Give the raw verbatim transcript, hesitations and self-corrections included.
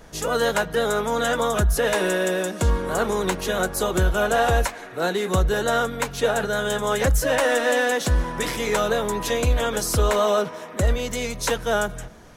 شده قدمون حماقته، همونی که حتی به غلط ولی با دلم میکردم حمایتش. بی خیال اون که این همه سال نمیدید چقدر